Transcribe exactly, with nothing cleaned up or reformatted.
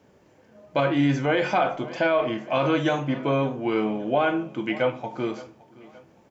but it is very hard to tell if other young people will want to become hawkers